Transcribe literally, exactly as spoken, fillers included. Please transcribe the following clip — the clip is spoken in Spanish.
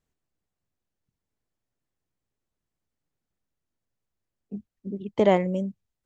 Literalmente.